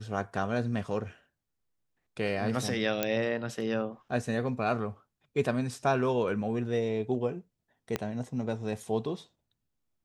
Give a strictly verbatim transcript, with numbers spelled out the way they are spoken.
Pues la cámara es mejor que No sé iPhone. yo, eh, no sé yo. A ver, tendría que compararlo. Y también está luego el móvil de Google, que también hace un pedazo de fotos.